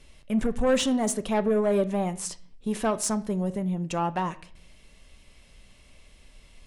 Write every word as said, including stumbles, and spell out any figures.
In proportion as the cabriolet advanced, he felt something within him draw back.